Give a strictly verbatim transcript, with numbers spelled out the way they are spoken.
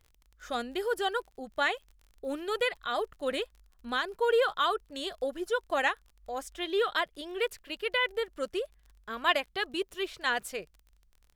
সন্দেহজনক উপায়ে অন্যদের আউট করে মানকড়ীয় আউট নিয়ে অভিযোগ করা অস্ট্রেলীয় আর ইংরেজ ক্রিকেটারদের প্রতি আমার একটা বিতৃষ্ণা আছে।